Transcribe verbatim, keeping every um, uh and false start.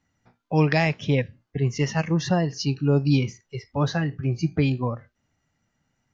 Olga de Kiev, princesa rusa del siglo diez, esposa del príncipe Igor.